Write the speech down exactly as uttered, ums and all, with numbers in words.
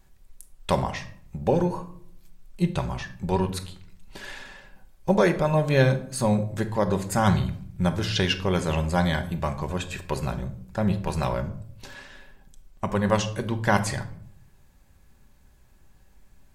Tomasz Boruch i Tomasz Borucki. Obaj panowie są wykładowcami na Wyższej Szkole Zarządzania i Bankowości w Poznaniu. Tam ich poznałem. A ponieważ edukacja